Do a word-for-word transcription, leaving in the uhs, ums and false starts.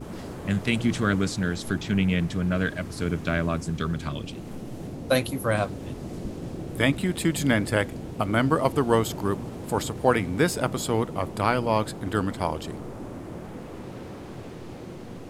And thank you to our listeners for tuning in to another episode of Dialogues in Dermatology. Thank you for having me. Thank you to Genentech, a member of the Roast Group, for supporting this episode of Dialogues in Dermatology.